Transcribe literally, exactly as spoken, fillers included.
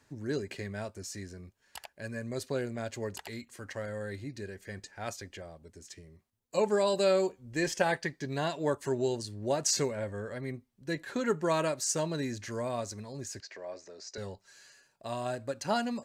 really came out this season. And then most player of the match awards, eight for Traore. He did a fantastic job with his team. Overall, though, this tactic did not work for Wolves whatsoever. I mean, they could have brought up some of these draws. I mean, only six draws, though, still. Uh, but Tottenham